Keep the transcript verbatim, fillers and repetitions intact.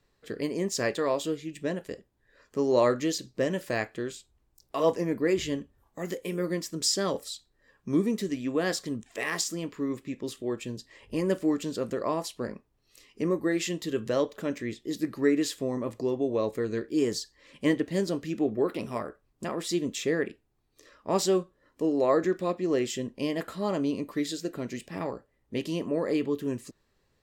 And insights are also a huge benefit. The largest benefactors of immigration are the immigrants themselves. Moving to the U S can vastly improve people's fortunes and the fortunes of their offspring. Immigration to developed countries is the greatest form of global welfare there is, and it depends on people working hard, not receiving charity. Also, the larger population and economy increases the country's power, making it more able to influence